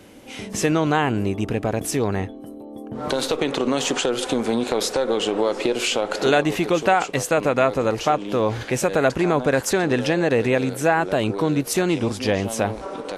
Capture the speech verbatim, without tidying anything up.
se non anni di preparazione. La difficoltà è stata data dal fatto che è stata la prima operazione del genere realizzata in condizioni d'urgenza.